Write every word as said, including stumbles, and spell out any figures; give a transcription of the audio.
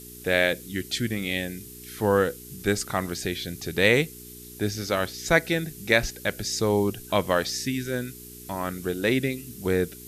that you're tuning in for this conversation today. This is our second guest episode of our season on relating with